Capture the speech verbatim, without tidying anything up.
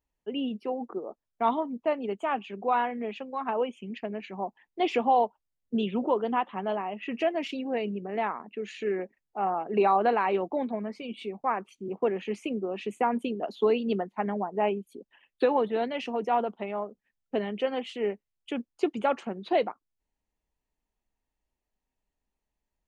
利益纠葛，然后你在你的价值观、人生观还未形成的时候，那时候你如果跟他谈得来，是真的是因为你们俩就是呃聊得来，有共同的兴趣话题，或者是性格是相近的，所以你们才能玩在一起。所以我觉得那时候交的朋友可能真的是就就比较纯粹吧。